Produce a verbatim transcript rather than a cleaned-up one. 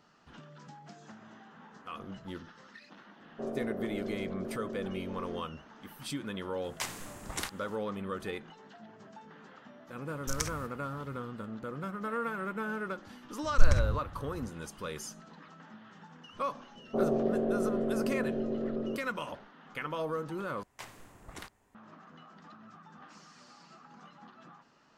Uh, your standard video game trope enemy one oh one. You shoot and then you roll. And by roll, I mean rotate. There's a lot of a lot of coins in this place. Oh, there's a, there's a, there's a cannon. Cannonball. Cannonball Run two thousand.